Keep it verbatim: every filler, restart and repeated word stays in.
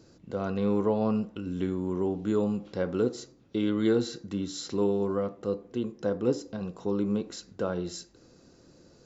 Daneuron Neurobion Tablets Aerius DesloratadineTablets and Colimix Dicyclomine